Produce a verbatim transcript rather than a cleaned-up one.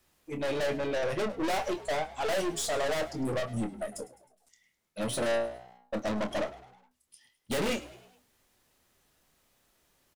Innalillahi ulaika alaihim salawatu min rabbihim. Nah, itu dalam surat Al-Baqarah. Jadi